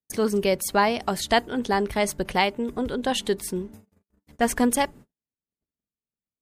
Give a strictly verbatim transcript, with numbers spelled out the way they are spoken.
Arbeitslosengeld zwei aus Stadt und Landkreis begleiten und unterstützen. Das Konzept